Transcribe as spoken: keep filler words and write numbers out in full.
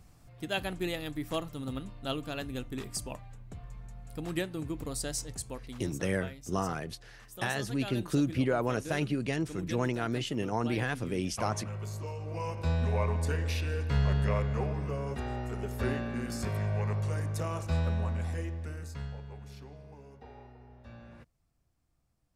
Kita akan pilih yang M P four teman-teman, lalu kalian tinggal pilih export. Kemudian tunggu proses exportingnya in their lives. As we conclude, Peter, I want to thank you again for joining our mission, and on behalf of A E Static. No, I don't take shit. I got no love for the fakeness. If you want to play tough and want to hate this.